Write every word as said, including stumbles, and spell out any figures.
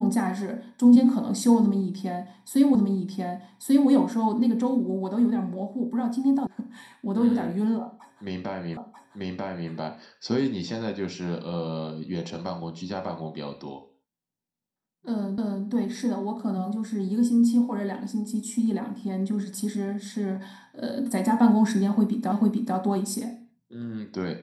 假日中间可能休了那么一天，所以我那么一天，所以我有时候那个周五我都有点模糊，不知道今天到底我都有点晕了。明白明明白明白，所以你现在就是呃远程办公、居家办公比较多。嗯嗯，对，是的，我可能就是一个星期或者两个星期去一两天，就是其实是呃在家办公时间会比较会比较多一些。嗯，对，